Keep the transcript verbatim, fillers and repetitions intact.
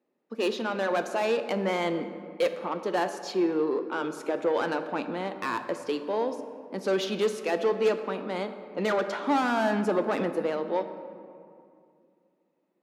application on their website, and then it prompted us to um, schedule an appointment at a Staples. And so she just scheduled the appointment, and there were tons of appointments available.